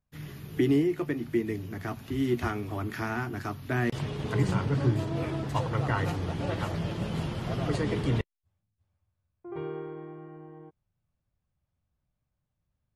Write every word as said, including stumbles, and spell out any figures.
ปีนี้ก็เป็นอีกปีหนึ่งนะครับที่ทางหอการค้านะครับได้อันที่สามก็คือออกกำลังกายนะครับไม่ใช่แค่กิน